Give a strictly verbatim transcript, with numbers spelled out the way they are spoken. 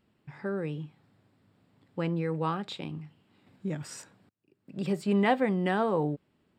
hurry when you're watching. Yes. Because you never know